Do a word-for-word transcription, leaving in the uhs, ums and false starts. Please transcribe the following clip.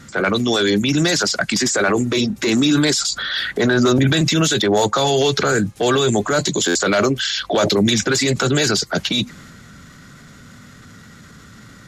instalaron nueve mil mesas, aquí se instalaron veinte mil mesas. En el dos mil veintiuno se llevó a cabo otra del Polo Democrático, se instalaron cuatro mil trescientas mesas, aquí